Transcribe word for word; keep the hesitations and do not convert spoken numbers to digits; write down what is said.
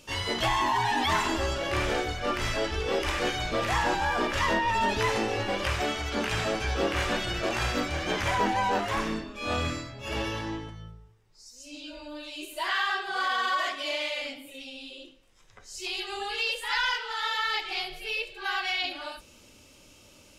Szymuli sa mladenci, szymuli sa mladenci v tmavej noci.